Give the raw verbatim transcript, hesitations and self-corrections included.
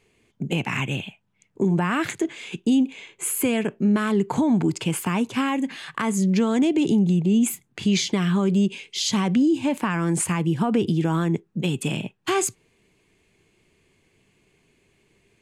ببره. اون وقت این سر مالکوم بود که سعی کرد از جانب انگلیس پیشنهادی شبیه فرانسوی ها به ایران بده. پس